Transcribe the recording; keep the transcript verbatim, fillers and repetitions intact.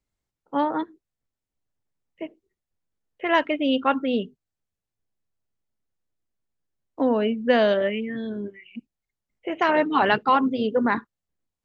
Ơ, thế, thế là cái gì, con gì? Ôi giời ơi, thế sao em hỏi là con gì cơ mà?